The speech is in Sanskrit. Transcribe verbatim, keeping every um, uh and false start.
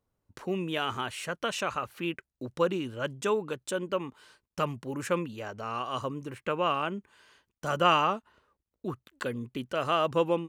भूम्याः शतशः फीट् उपरि रज्जौ गच्छन्तं तं पुरुषं यदा अहं दृष्टवान् तदा उत्कण्ठितः अभवम्।